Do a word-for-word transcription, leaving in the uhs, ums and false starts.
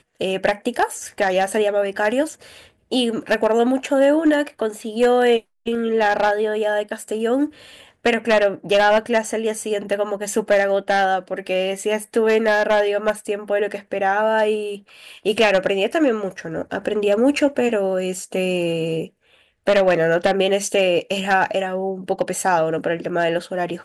eh, prácticas, que allá se llama becarios, y recuerdo mucho de una que consiguió en, en la radio ya de Castellón, pero claro, llegaba a clase al día siguiente como que súper agotada, porque sí estuve en la radio más tiempo de lo que esperaba y, y claro, aprendía también mucho, ¿no? Aprendía mucho, pero este... Pero bueno, ¿no? También este era, era un poco pesado, ¿no? Por el tema de los horarios.